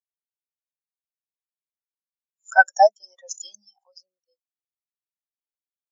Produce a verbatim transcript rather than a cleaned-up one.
когда день рождения у земли